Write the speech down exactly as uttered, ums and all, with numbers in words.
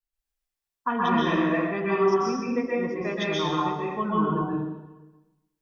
Al genere vengono ascritte le specie note col nome